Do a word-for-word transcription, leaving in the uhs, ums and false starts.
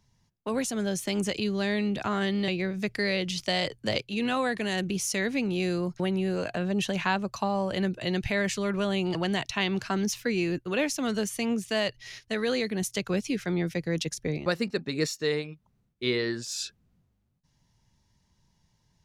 What were some of those things that you learned on your vicarage that, that you know are going to be serving you when you eventually have a call in a, in a parish, Lord willing, when that time comes for you? What are some of those things that, that really are going to stick with you from your vicarage experience? Well, I think the biggest thing is